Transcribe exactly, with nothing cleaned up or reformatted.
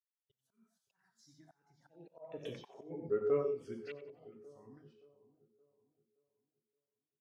Ziegelartig angeordnete Kronblätter sind stapelförmig.